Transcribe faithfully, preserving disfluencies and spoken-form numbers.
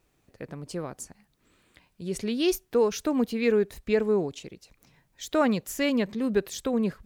эта мотивация? Если есть, то что мотивирует в первую очередь? Что они ценят, любят, что у них